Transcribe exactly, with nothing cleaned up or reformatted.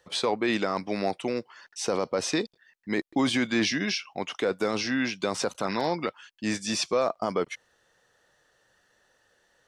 absorbé, il a un bon menton, ça va passer. Mais aux yeux des juges, en tout cas d'un juge d'un certain angle, ils se disent pas ah bah